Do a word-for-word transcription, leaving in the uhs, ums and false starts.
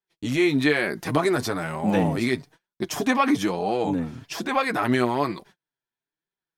이게 이제 대박이 났잖아요. 네. 이게 초대박이죠. 네. 초대박이 나면